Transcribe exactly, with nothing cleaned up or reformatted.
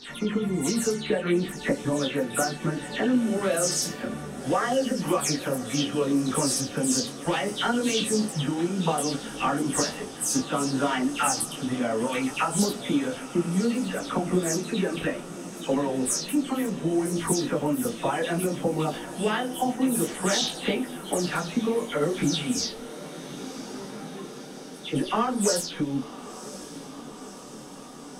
including resource gathering, technology advancement, and a more health system. While the graphics are visually inconsistent, the sprite animations during battles are impressive. The sound design adds to the heroic atmosphere with music that complements the gameplay. Overall, Symphony of War improves upon the Fire Emblem formula while offering a fresh take on tactical R P Gs. In Art West two,